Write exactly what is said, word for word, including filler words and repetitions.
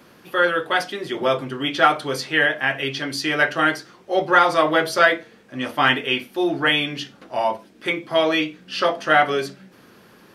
Further questions, you're welcome to reach out to us here at H M C Electronics or browse our website and you'll find a full range of Pink Poly, Shop Travelers,